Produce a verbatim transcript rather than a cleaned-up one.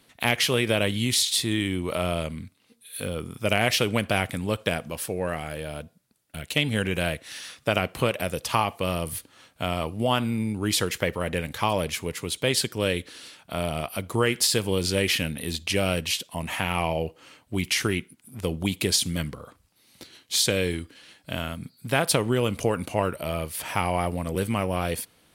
actually that I used to, um, uh, that I actually went back and looked at before I uh, uh, came here today, that I put at the top of uh, one research paper I did in college, which was basically uh, a great civilization is judged on how we treat the weakest member. So um, that's a real important part of how I want to live my life.